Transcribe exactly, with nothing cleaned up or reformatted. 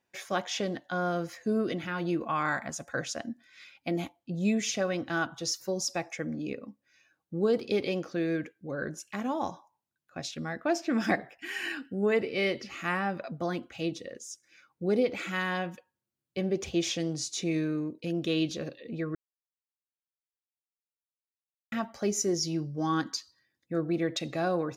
reflection of who and how you are as a person, and you showing up just full spectrum you. Would it include words at all? Question mark, question mark. Would it have blank pages? Would it have invitations to engage your have places you want your reader to go or